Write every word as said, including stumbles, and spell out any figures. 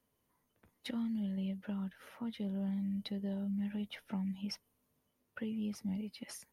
John Willier brought four children to the marriage from his previous marriages.